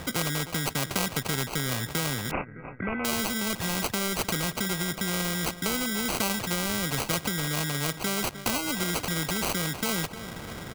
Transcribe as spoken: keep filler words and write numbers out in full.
It's going to make things more complicated for your employees. Memorizing more passwords, connecting to V P Ns, learning new software, and disrupting their normal workflows, all of these can reduce your employees'